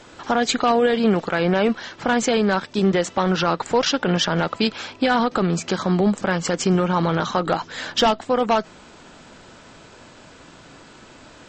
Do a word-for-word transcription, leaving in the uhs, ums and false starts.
Առաջիկա օրերին Ուկրաինայում Ֆրանսիայի նախկին դեսպան Ժակ Ֆորշը կնշանակվի ԵԱՀԿ Մինսկի խմբում ֆրանսիացի նոր համանախագահ։ Ժակ Ֆորը